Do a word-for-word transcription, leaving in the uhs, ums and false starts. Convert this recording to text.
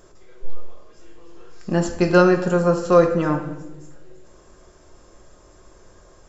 на спидометру за сотню